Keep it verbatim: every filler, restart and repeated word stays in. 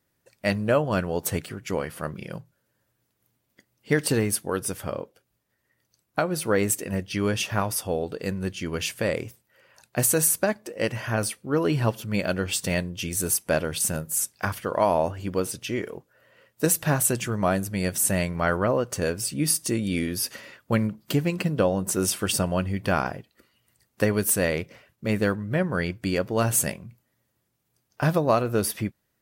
and no one will take your joy from you. Hear today's words of hope. I was raised in a Jewish household in the Jewish faith. I suspect it has really helped me understand Jesus better since, after all, he was a Jew. This passage reminds me of saying my relatives used to use when giving condolences for someone who died. They would say, "May their memory be a blessing." I have a lot of those people